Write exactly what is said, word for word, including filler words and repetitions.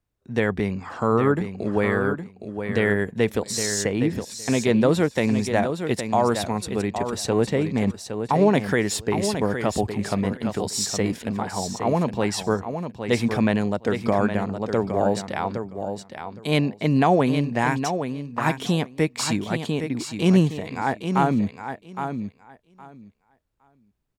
they're being heard, they're being where, heard where they're, they feel safe. They feel and again, those are things again, that it's things our responsibility it's to our facilitate. Man, facilitate. I want to create a space where a couple can come in and feel safe in my home. I want a place where they can come in and let their guard down, let their walls down, their walls down. And and knowing that I can't fix you, I can't do anything. I I'm I'm